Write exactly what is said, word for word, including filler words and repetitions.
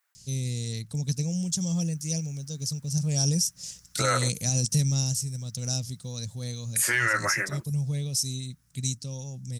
eh, como que tengo mucha más valentía al momento de que son cosas reales que claro. al tema cinematográfico, de juegos. De sí, cosas. Me imagino. Si tú me pones un juego, sí, grito, me